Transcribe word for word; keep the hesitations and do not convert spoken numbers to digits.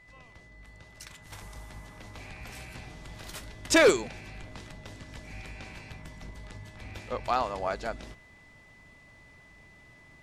Two! Oh, I don't know why I jumped.